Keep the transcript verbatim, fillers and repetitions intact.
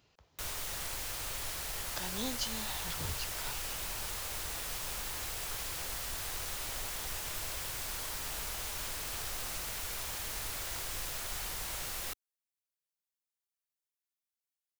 комедия эротика